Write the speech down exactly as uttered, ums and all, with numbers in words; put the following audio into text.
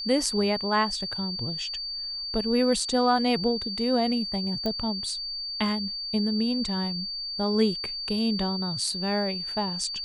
This we at last accomplished, but we were still unable to do anything at the pumps, and, in the meantime, the leak gained on us very fast.